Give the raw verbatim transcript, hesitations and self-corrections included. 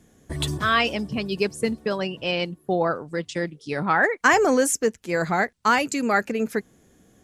I am Kenya Gibson, filling in for Richard Gearhart. I'm Elizabeth Gearhart. I do marketing for